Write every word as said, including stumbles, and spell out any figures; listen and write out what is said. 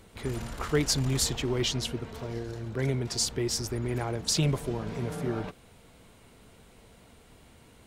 could create some new situations for the player and bring them into spaces they may not have seen before in a Fjord.